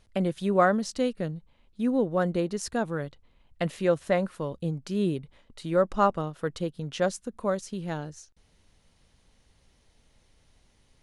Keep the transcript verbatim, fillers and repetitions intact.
And if you are mistaken, you will one day discover it and feel thankful indeed to your Papa for taking just the course he has.